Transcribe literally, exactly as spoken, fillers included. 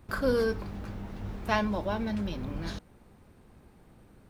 คือแฟนบอกว่ามันเหม็นนะ